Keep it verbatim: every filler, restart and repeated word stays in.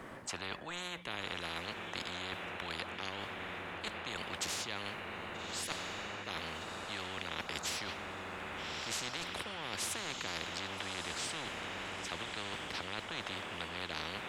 一个伟大的人伫伊的背后，一定有一双杀人摇篮的手。其实你看世界人类的历史，差不多通啊对伫两个人